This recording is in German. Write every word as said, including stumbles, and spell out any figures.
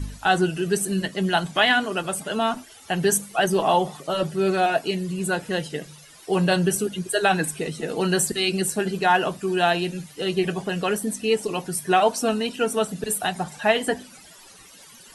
also du bist in, im Land Bayern oder was auch immer, dann bist du also auch äh, Bürger in dieser Kirche. Und dann bist du in dieser Landeskirche. Und deswegen ist völlig egal, ob du da jeden, jede Woche in den Gottesdienst gehst oder ob du es glaubst oder nicht oder sowas. Du bist einfach Teil dieser